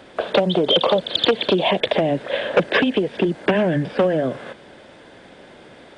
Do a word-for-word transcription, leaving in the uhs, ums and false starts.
extended across fifty hectares of previously barren soil.